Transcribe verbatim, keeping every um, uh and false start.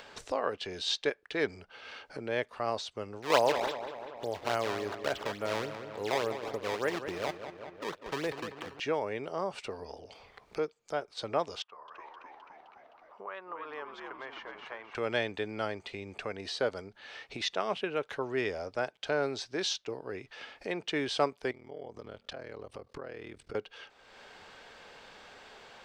authorities stepped in, and their craftsman Rod, or how he is better known, Lawrence of Arabia, was permitted to join after all. But that's another story. When William's commission came to an end in nineteen twenty-seven, he started a career that turns this story into something more than a tale of a brave but